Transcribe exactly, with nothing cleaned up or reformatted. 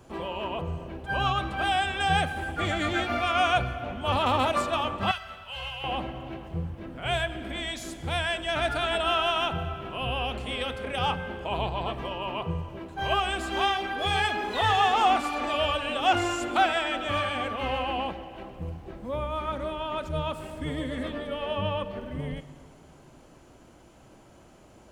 Figlio